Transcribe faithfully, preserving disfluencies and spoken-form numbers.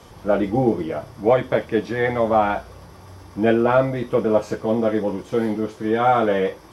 la Liguria, vuoi perché Genova nell'ambito della seconda rivoluzione industriale